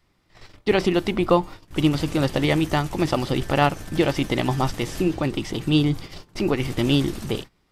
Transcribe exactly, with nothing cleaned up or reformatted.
Y ahora sí, lo típico, venimos aquí donde está la llamita, comenzamos a disparar. Y ahora sí tenemos más de cincuenta y seis mil, cincuenta y siete mil de